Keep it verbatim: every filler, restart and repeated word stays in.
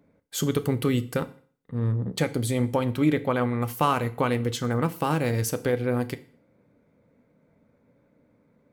subito punto it. Mm, certo, bisogna un po' intuire qual è un affare e quale invece non è un affare, e saper anche